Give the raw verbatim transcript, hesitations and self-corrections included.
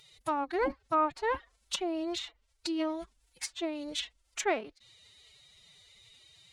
bargain, barter, change, deal, exchange, trade.